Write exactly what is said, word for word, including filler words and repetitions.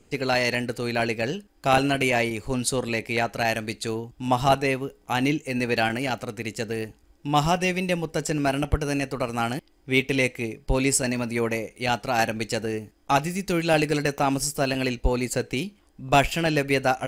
ായ രണ്ട് തൊഴിലാളികൾ കാൽനടയായി ഹുൻസൂറിലേക്ക് യാത്ര ആരംഭിച്ചു. മഹാദേവ്, അനിൽ എന്നിവരാണ് യാത്ര തിരിച്ചത്. മഹാദേവിന്റെ മുത്തച്ഛൻ മരണപ്പെട്ടതിനെ തുടർന്നാണ് വീട്ടിലേക്ക് പോലീസ് അനുമതിയോടെ യാത്ര ആരംഭിച്ചത്. അതിഥി തൊഴിലാളികളുടെ താമസ സ്ഥലങ്ങളിൽ പോലീസ് എത്തി ഭക്ഷണ ലഭ്യത